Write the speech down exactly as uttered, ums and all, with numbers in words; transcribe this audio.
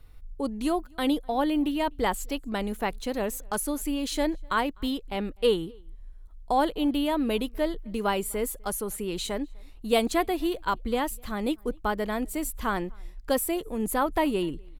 उद्योग आणि all India plastic manufacturers association I P M A, all India medical devices association यांच्यातही आपल्या स्थानिक उत्पादनांचे स्थान कसे उंचावता येईल